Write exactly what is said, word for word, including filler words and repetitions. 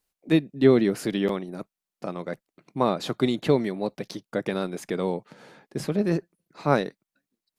で、料理をするようになったのが、まあ、食に興味を持ったきっかけなんですけど、で、それで、はい。